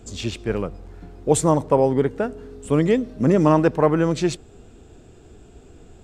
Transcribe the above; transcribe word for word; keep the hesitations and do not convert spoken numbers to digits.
шешіп бере алады. Осыны анықтап алу керек та. Содан кейін міне мынандай проблеманы шешіп